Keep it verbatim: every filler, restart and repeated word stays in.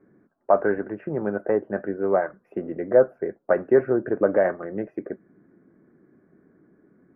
По той же причине мы настоятельно призываем все делегации поддерживать предлагаемую Мексикой